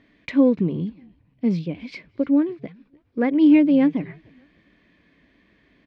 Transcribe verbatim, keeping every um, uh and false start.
told me, as yet, but one of them. Let me hear the other.